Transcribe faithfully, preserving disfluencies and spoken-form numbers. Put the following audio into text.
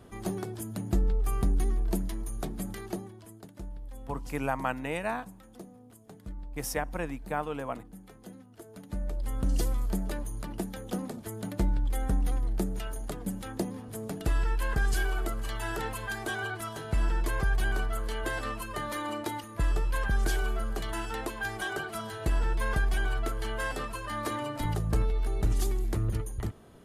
Porque la manera que se ha predicado el evangelio